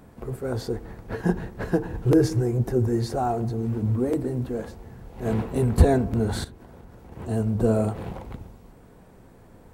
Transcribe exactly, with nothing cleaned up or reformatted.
professor, listening to these sounds with great interest and intentness. And uh,